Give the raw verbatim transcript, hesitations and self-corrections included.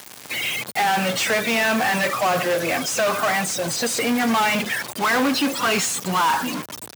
and the trivium and the quadrivium. So, for instance, just in your mind, where would you place Latin?